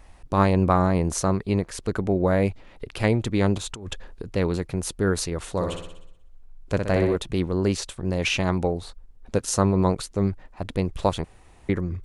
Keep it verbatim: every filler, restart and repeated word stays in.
By and by, in some inexplicable way, it came to be understood that there was a conspiracy afloat, that they were to be released from their shambles, that some amongst them had been plotting freedom.